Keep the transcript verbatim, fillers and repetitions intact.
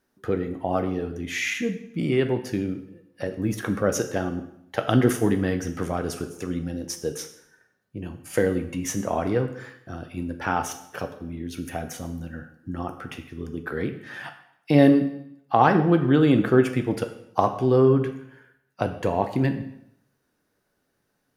putting audio, they should be able to at least compress it down to under forty megs and provide us with three minutes that's, you know, fairly decent audio. Uh, in the past couple of years, we've had some that are not particularly great. And I would really encourage people to upload a document